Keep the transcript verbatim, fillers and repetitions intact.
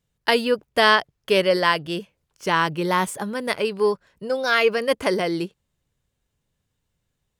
ꯑꯌꯨꯛꯇ ꯀꯦꯔꯂꯥꯒꯤ ꯆꯥ ꯒꯤꯂꯥꯁ ꯑꯃꯅ ꯑꯩꯕꯨ ꯅꯨꯡꯉꯥꯏꯕꯅ ꯊꯜꯍꯜꯂꯤ꯫